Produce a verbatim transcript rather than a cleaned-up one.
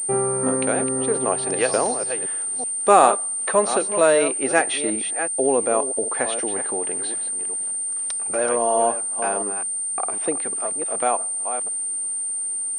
okay, which is nice in itself. Yes. But concert play is actually all about orchestral recordings. There are, um, I think, about